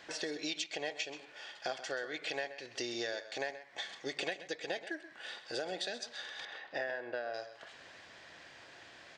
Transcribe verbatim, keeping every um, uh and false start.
Through each connection after I reconnected the uh, connect reconnected the connector. Does that make sense? And uh,